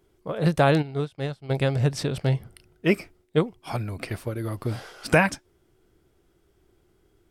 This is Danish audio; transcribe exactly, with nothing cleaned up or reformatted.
Og er det dejligt, noget smager, som man gerne vil have det til at smage. Ikke? Jo. Hold nu kæft, hvor er det godt gået. Stærkt.